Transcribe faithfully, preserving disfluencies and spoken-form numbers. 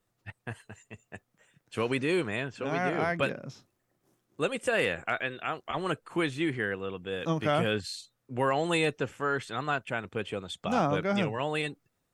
It's what we do, man. It's what I, we do. I but guess. Let me tell you, I, and I, I want to quiz you here a little bit okay. because we're only at the first, and I'm not trying to put you on the spot, no, but you know, we're only in